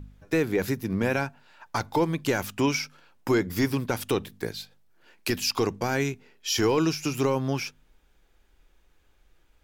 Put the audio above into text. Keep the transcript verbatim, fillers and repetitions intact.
προστατεύει αυτή την μέρα ακόμη και αυτούς που εκδίδουν ταυτότητες και τους σκορπάει σε όλους τους δρόμους